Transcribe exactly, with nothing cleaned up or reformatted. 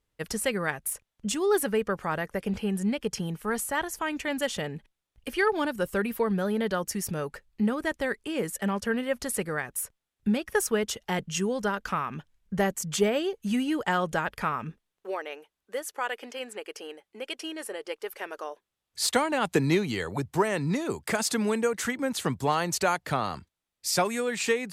to cigarettes. Juul is a vapor product that contains nicotine for a satisfying transition. If you're one of the thirty-four million adults who smoke, know that there is an alternative to cigarettes. Make the switch at Juul dot com. That's J U U L dot com. Warning, this product contains nicotine. Nicotine is an addictive chemical. Start out the new year with brand new custom window treatments from Blinds dot com. Cellular shades